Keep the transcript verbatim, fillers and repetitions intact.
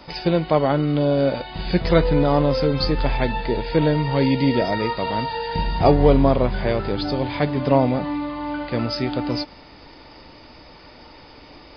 الفيلم طبعا فكرة ان انا اسوي موسيقى حق فيلم هاي جديدة علي، طبعا اول مرة في حياتي اشتغل حق دراما كموسيقى تصوير.